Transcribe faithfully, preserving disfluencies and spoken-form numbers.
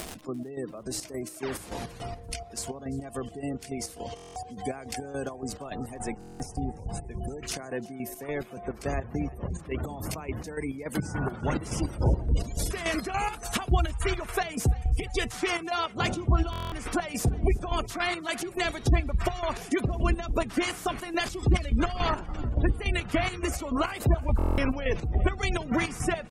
People live, others stay fearful. This world ain't never been peaceful. You got good, always butting heads against evil. The good try to be fair, but the bad lethal. They gon' fight dirty, every single one deceitful. Stand up, I wanna see your face. Get your chin up like you belong in this place. We gon' train like you've never trained before. You're going up against something that you can't ignore. This ain't a game, this your life that we're f***ing with. There ain't no reset.